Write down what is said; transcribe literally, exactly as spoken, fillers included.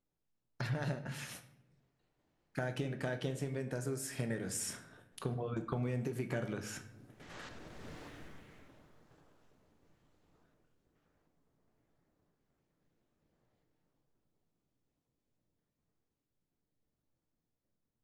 Cada quien, cada quien se inventa sus géneros. ¿Cómo, cómo identificarlos?